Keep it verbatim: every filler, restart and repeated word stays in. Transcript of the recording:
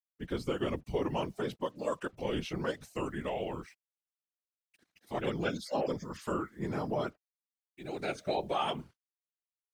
because they're going to put them on Facebook Marketplace and make thirty dollars. Fucking win something for free. You know what? You know what that's called, Bob?